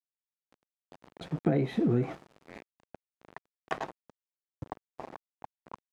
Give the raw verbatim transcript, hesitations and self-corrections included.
So basically,